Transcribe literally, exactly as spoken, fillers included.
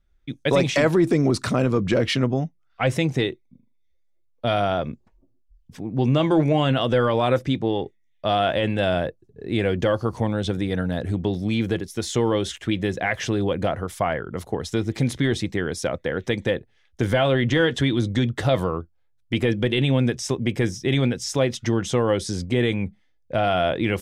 I like think she, everything was kind of objectionable. I think that, um, well, number one, there are a lot of people uh, in the you know darker corners of the internet who believe that it's the Soros tweet that's actually what got her fired. Of course, the, the conspiracy theorists out there think that the Valerie Jarrett tweet was good cover because, but anyone that's because anyone that slights George Soros is getting uh, you know